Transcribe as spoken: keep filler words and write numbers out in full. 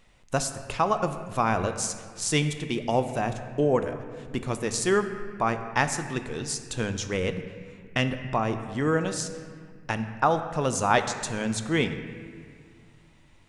Thus, the color of violets seems to be of that order, because their syrup by acid liquors turns red, and by Uranus and alkalizite turns green.